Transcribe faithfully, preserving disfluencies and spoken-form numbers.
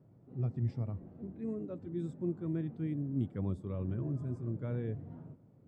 la Timișoara? În primul rând ar trebui să spun că meritul e în mică măsură al meu, în sensul în care